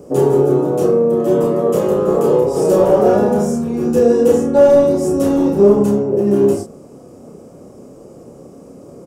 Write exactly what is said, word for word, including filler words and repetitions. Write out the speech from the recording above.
So I'll ask you this nicely, though it's